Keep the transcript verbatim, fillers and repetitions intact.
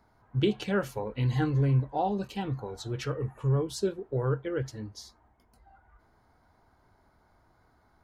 Be careful in handling all the chemicals which are corrosive or irritants.